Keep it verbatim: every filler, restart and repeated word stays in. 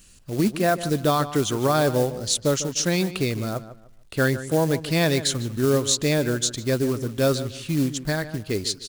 A week after the doctor's arrival, a special train came up, carrying four mechanics from the Bureau of Standards together with a dozen huge packing cases.